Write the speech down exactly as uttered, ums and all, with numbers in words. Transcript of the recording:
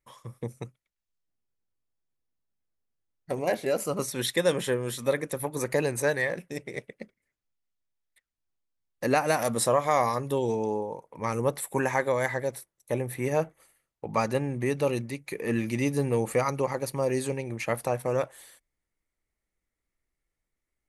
ماشي يا اسطى، بس مش كده، مش مش درجة تفوق ذكاء الإنسان يعني. لا لا، بصراحة عنده معلومات في كل حاجة وأي حاجة تتكلم فيها. وبعدين بيقدر يديك الجديد، إنه في عنده حاجة اسمها ريزونينج، مش عارف تعرفها ولا لأ.